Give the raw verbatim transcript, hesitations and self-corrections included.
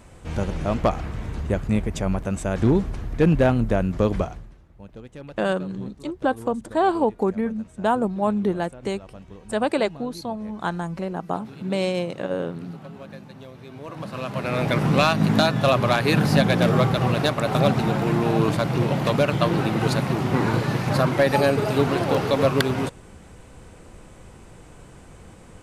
terdampak, yakni Kecamatan Sadu, Dendang dan Berba. Euh, une plateforme très reconnue dans le monde de la tech. C'est vrai que les cours sont en anglais là-bas, mais euh... masalah penanganan karhutlah kita telah berakhir siaga darurat karhutnya pada tanggal tiga puluh satu Oktober tahun dua ribu dua puluh satu sampai dengan tiga puluh satu Oktober dua ribu dua puluh satu.